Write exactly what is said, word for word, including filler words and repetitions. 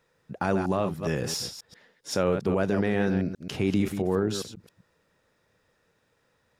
I love this. So the Weatherman K D fours,